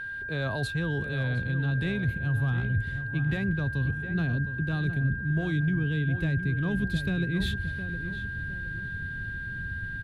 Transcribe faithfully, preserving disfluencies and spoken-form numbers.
Uh, als heel uh, nadelig ervaren. Ik denk dat er nou ja, dadelijk een mooie nieuwe realiteit tegenover te stellen is.